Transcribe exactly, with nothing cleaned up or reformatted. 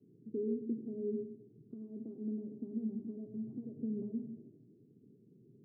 days because I bought Midnight Sun and I had it, I've had it for months.